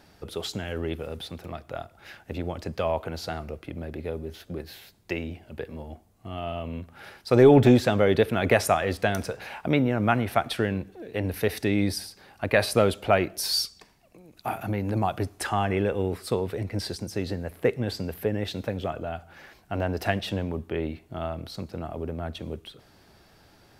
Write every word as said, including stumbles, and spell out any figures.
or snare reverb, something like that. If you wanted to darken a sound up, you'd maybe go with, with D a bit more. Um, so they all do sound very different. I guess that is down to, I mean, you know, manufacturing in the fifties, I guess those plates, I mean, there might be tiny little sort of inconsistencies in the thickness and the finish and things like that. And then the tensioning would be um, something that I would imagine would